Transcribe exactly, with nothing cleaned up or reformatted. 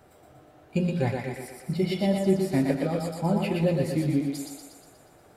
In practice, just as with Santa Claus, all children receive gifts.